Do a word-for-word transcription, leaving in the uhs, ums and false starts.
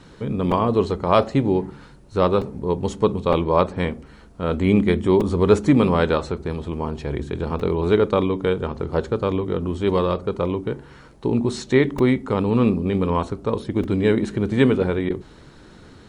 नमाज और ज़कात ही वो ज़्यादा मुस्बत मुतालबात हैं दीन के जो ज़बरदस्ती मनवाए जा सकते हैं मुसलमान शहरी से। जहाँ तक रोज़े का ताल्लुक है, जहाँ तक हज का ताल्लुक है और दूसरी इबादत का ताल्लुक है, तो उनको स्टेट कोई कानूनन नहीं बनवा सकता। उसकी कोई दुनियावी इसके नतीजे में ज़ाहिर है ये